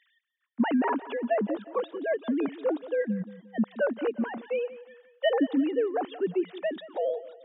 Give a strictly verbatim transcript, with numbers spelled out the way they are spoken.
My master, thy discourses are to me so certain, and so take my faith, that unto me the rest would be spent cold.